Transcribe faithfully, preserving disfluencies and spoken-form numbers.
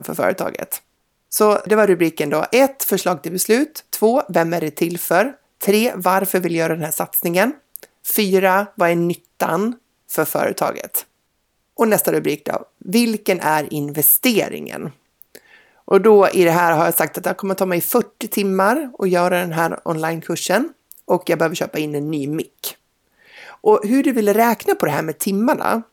för företaget. Så det var rubriken då. ett. Förslag till beslut. två. Vem är det till för? tre. Varför vill jag göra den här satsningen? fyra. Vad är nyttan för företaget? Och nästa rubrik då. Vilken är investeringen? Och då i det här har jag sagt att det kommer ta mig fyrtio timmar att göra den här onlinekursen. Och jag behöver köpa in en ny mick. Och hur du vill räkna på det här med timmarna,